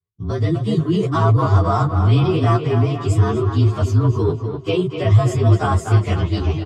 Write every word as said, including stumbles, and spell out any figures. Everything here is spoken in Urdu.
بدلتی ہوئی آب و ہوا میرے علاقے میں کسانوں کی فصلوں کو کئی طرح سے متاثر کر رہی ہے۔